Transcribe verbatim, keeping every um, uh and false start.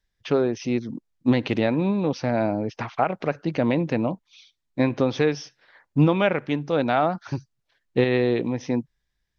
hecho de decir, me querían, o sea, estafar prácticamente, ¿no? Entonces, no me arrepiento de nada. Eh, me siento